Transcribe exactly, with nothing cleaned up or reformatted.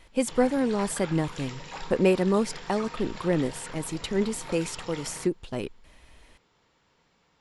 His brother-in-law said nothing, but made a most eloquent grimace as he turned his face toward his soup plate.